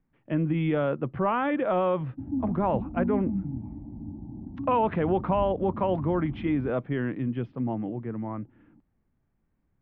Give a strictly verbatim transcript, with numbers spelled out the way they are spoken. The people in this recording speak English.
And the uh, the pride of oh god, I don't. Oh, okay. We'll call we'll call Gordy Cheese up here in just a moment. We'll get him on.